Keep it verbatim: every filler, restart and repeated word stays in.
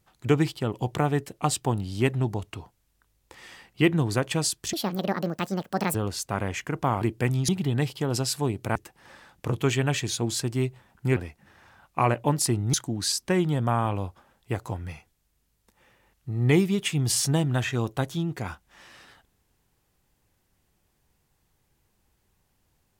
kdo by chtěl opravit aspoň jednu botu. Jednou za čas přišel někdo, aby mu tatínek podrazil staré škrpály peníz. Nikdy nechtěl za svoji práci, protože naši sousedi měli, ale on si nízků stejně málo jako my. Největším snem našeho tatínka